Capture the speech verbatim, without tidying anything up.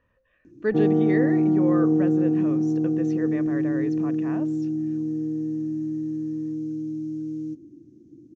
Bridget here, your resident host of this here Vampire Diaries podcast.